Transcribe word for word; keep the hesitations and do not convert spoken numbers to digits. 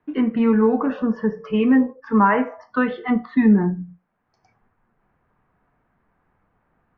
in biologischen Systemen zumeist durch Enzyme.